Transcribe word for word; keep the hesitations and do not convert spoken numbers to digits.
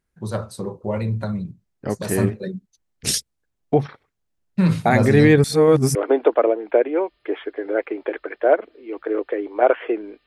O sea, solo cuarenta mil. Es Ok. bastante. Uf, La Angry siguiente. Birds. Reglamento parlamentario que se tendrá que interpretar. Yo creo que hay margen